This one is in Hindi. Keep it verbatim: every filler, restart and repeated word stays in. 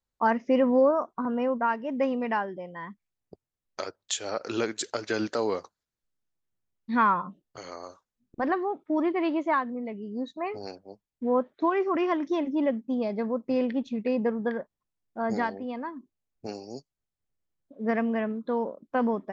और फिर वो हमें उठा के दही में डाल देना है। अच्छा, लग ज- जलता हुआ। हाँ, हाँ। मतलब वो पूरी तरीके से आग नहीं लगेगी उसमें। हम्म। वो थोड़ी थोड़ी हल्की हल्की लगती है जब वो तेल की छींटें इधर उधर अ, हम्म। जाती है ना, हम्म। गरम गरम, तो तब होता